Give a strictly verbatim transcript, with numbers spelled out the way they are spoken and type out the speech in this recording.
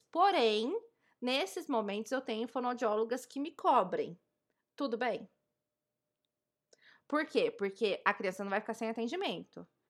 Porém, nesses momentos eu tenho fonoaudiólogas que me cobrem. Tudo bem? Por quê? Porque a criança não vai ficar sem atendimento.